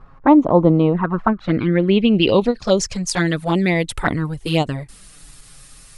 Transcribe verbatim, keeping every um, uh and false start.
Friends old and new have a function in relieving the over-close concern of one marriage partner with the other.